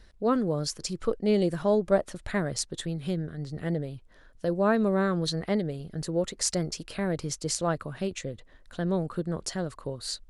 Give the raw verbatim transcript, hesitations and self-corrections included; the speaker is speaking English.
One was that he put nearly the whole breadth of Paris between him and an enemy, though why Morin was an enemy and to what extent he carried his dislike or hatred, Clement could not tell, of course.